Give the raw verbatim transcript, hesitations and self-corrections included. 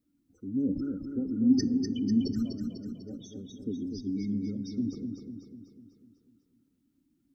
For more, what we need to do is we need to find out what source causes the universal.